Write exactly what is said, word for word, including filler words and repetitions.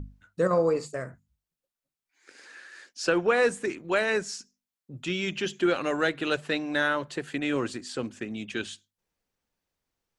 They're always there. So where's the, where's, do you just do it on a regular thing now, Tiffany, or is it something you just